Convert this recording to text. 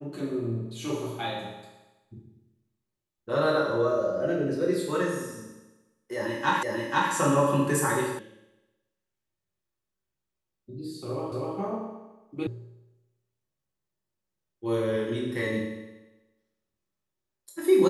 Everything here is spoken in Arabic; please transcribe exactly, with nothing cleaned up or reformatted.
ممكن تشوفه في حياتك؟ لا لا لا، هو انا بالنسبه لي سواريز يعني أح يعني احسن رقم تسعة جه في- دي الصراحة صراحة. ومين تاني؟ في